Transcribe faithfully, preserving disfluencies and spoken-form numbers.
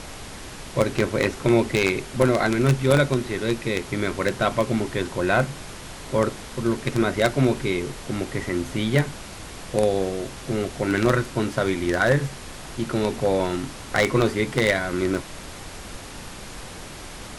porque es como que, bueno, al menos yo la considero de que mi mejor etapa como que escolar, por, por lo que se me hacía como que, como que sencilla, o como con menos responsabilidades, y como con, ahí conocí que a mis mejores